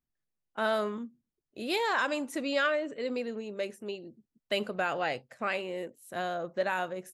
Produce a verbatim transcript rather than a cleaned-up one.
Um, yeah, I mean, to be honest, it immediately makes me think about like clients uh, that I've ex-